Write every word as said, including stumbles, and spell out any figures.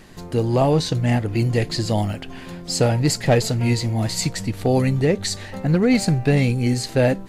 the lowest amount of indexes on it. So in this case I'm using my sixty-four index, and the reason being is that